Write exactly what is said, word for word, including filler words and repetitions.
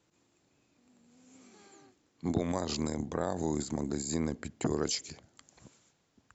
бумажные бравлы из магазина пятерочки